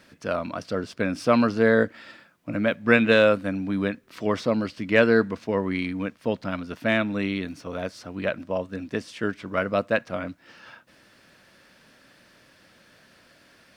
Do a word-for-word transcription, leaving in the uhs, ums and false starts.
Um, I started spending summers there. When I met Brenda, then we went four summers together before we went full-time as a family, and so that's how we got involved in this church right about that time.